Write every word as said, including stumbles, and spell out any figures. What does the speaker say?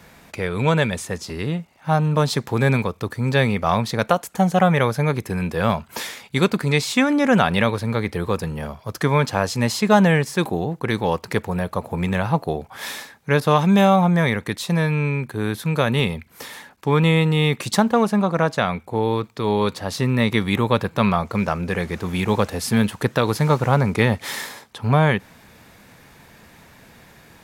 이렇게 응원의 메시지 한 번씩 보내는 것도 굉장히 마음씨가 따뜻한 사람이라고 생각이 드는데요. 이것도 굉장히 쉬운 일은 아니라고 생각이 들거든요. 어떻게 보면 자신의 시간을 쓰고 그리고 어떻게 보낼까 고민을 하고 그래서 한 명 한 명 이렇게 치는 그 순간이 본인이 귀찮다고 생각을 하지 않고 또 자신에게 위로가 됐던 만큼 남들에게도 위로가 됐으면 좋겠다고 생각을 하는 게 정말